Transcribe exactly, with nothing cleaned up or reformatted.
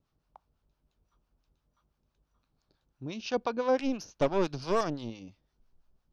Мы еще поговорим с тобой, Джонни.